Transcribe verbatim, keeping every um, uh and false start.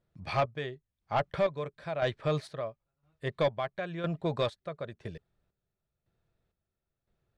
ଭାବେ ଆଠ ଗୋର୍ଖା ରାଇଫଲ୍ସର ଏକ ବାଟାଲିୟନକୁ ଗସ୍ତ କରିଥିଲେ ।